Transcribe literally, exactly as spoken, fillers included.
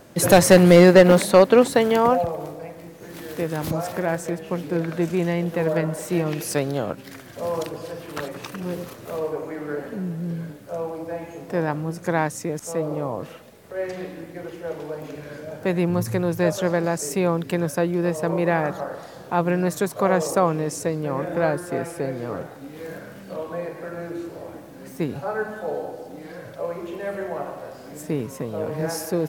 Estás en medio de nosotros, Señor. Te damos gracias por tu divina intervención, Señor. Te damos gracias, Señor. Pedimos que nos des revelación, que nos ayudes a mirar. Abre nuestros corazones, Señor. Gracias, Señor. Sí. Sí, Señor Jesús.